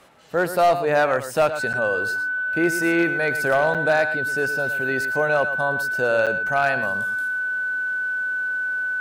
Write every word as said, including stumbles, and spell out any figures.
First off, we have our suction hose. P C makes their own vacuum systems for these Cornell pumps to prime them.